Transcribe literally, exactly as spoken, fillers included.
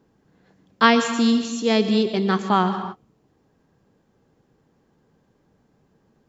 I C, C I D and NAFA.